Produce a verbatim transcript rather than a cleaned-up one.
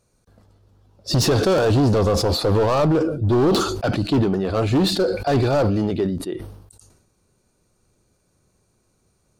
Si certains agissent dans un sens favorable, d'autres, appliqués de manière injuste, aggravent l'inégalité.